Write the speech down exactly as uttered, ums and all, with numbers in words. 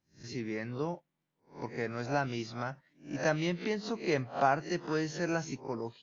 sirviendo porque no es la misma. Y también pienso que en parte puede ser la psicología